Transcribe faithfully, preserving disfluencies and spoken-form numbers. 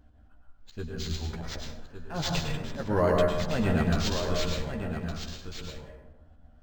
Ask Everard to find enough this way.